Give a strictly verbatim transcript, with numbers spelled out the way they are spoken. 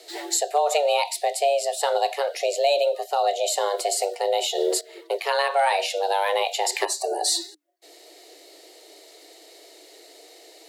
supporting the expertise of some of the country's leading pathology scientists and clinicians in collaboration with our N H S customers.